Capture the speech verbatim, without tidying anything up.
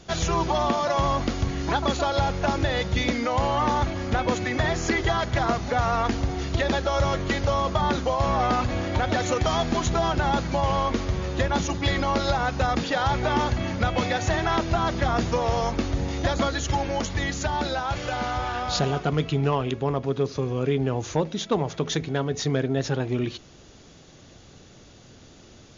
Σου μπορώ να πάω σαλάτα με κοινόα, να πω στη μέση για καυγά και με το ρόκι το μπαλμπόα να πιάσω τόπου στον ατμό και να σου πλύνω όλα τα πιάτα, να πω για σένα θα καθώ κι ας βάζεις χούμου στη σαλάτα. Σαλάτα με κοινόα λοιπόν από το Θοδωρή Νεοφώτιστο. Με αυτό ξεκινάμε τις σημερινές ραδιολιχτές.